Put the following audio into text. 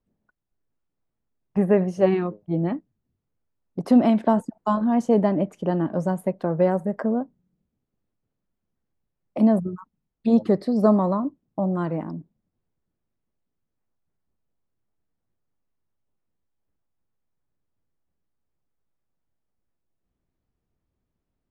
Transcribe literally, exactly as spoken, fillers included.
Bize bir şey yok yine. E, Tüm enflasyondan her şeyden etkilenen özel sektör beyaz yakalı. En azından iyi kötü zam alan onlar yani.